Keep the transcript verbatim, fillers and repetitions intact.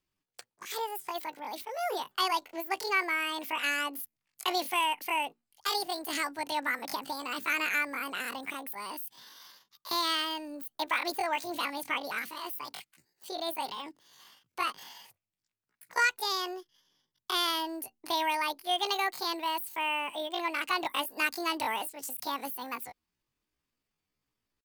why does this place look really familiar? I, like, was looking online for ads, I mean, for, for anything to help with the Obama campaign, and I found an online ad in Craigslist, and it brought me to the Working Families Party office, like, a few days later, but walked in, and they were like, you're going to go canvas for, or you're going to go knock on doors, knocking on doors, which is canvassing, that's what